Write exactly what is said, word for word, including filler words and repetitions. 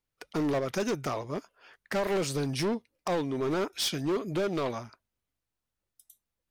En la batalla d'Alba, Carles d'Anjou el nomenà senyor de Nola.